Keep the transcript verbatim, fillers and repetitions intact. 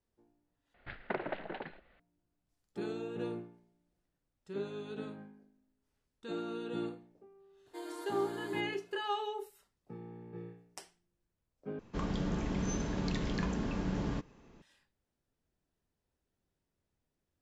Sonnenmilch drauf.